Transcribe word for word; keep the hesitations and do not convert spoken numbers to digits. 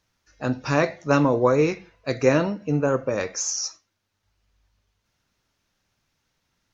and packed them away again in their bags.